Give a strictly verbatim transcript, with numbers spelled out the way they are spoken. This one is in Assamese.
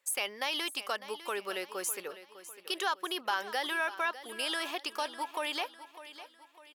চেন্নাইলৈ টিকট বুক কৰিবলৈ কৈছিলোঁ, কিন্তু আপুনি বাংগালুৰৰ পৰা পুনেলৈহে টিকট বুক কৰিলে।